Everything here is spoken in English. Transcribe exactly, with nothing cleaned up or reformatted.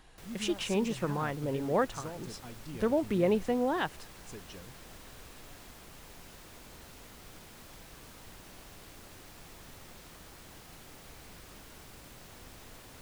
If she changes her mind many more times, there won't be anything left, said Joe.